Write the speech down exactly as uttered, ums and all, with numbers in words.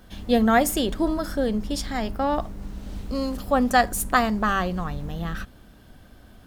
อย่างน้อยสี่ทุ่มเมื่อคืนพี่ชัยก็ควรจะสแตนบายหน่อยไหมอะคะ